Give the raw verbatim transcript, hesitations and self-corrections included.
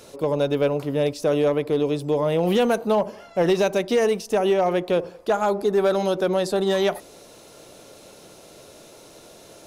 Encore on a des Vallons qui viennent à l'extérieur avec euh, Loris Borin. Et on vient maintenant euh, les attaquer à l'extérieur avec euh, Karaoké des Vallons notamment et Solinaire.